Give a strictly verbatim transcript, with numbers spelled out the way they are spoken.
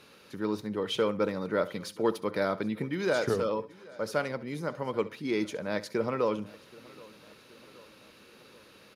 if you're listening to our show and betting on the DraftKings Sportsbook app. And you can do that so by signing up and using that promo code P H N X, get one hundred dollars in